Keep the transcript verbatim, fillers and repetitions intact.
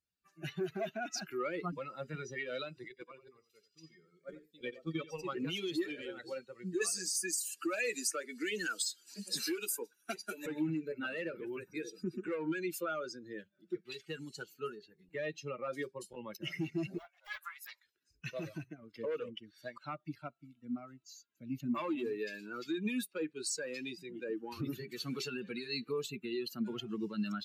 It's great. Bueno, antes de seguir adelante, ¿qué te parece nuestro estudio? El estudio Paul McCartney en la cuarenta principal. This is this is great. It's like a greenhouse. It's beautiful. Es como un invernadero, que precioso. You grow many flowers in here. Y que puedes tener muchas flores aquí. ¿Qué ha hecho la radio por Paul McCartney? Everything. Okay, Hold thank on. you. Thank happy, happy, the marriage. Feliz el matrimonio. Oh, yeah, yeah. No, the newspapers say anything they want. Dice que son cosas de periódicos y que ellos tampoco se preocupan de más.